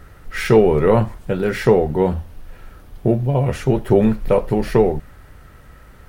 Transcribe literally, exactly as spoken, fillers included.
Sjårå eller sjågå. Hun var så tungt at hun sjåg.